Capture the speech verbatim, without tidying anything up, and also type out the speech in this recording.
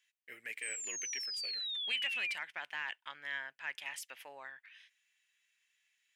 it would make a little bit different cider. We've definitely talked about that on the podcast before.